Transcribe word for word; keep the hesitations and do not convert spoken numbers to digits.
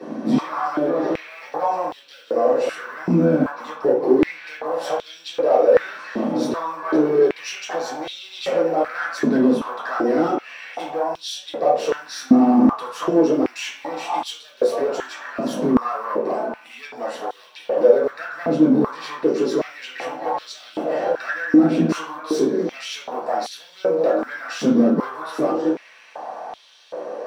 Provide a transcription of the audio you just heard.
Pokój, co dalej? Stąd zmieniliśmy na tego spotkania, idąc i patrząc na to, co może nam przynieść i co zabezpieczyć wspólna Europa i jedność w Europie. Dlatego tak ważne było dzisiaj to przesłanie, żebyśmy pokazali, tak jak nasi przywódcy na szczeblu państwowym, tak my na szczeblu województwa.